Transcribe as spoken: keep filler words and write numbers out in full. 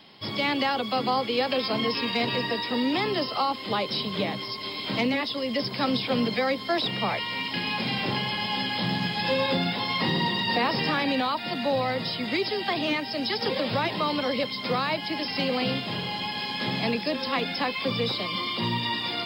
Stand out above all the others on this event is the tremendous off-flight she gets. And naturally, this comes from the very first part. Fast timing off the board. She reaches the handstand just at the right moment. Her hips drive to the ceiling. And a good tight tuck position.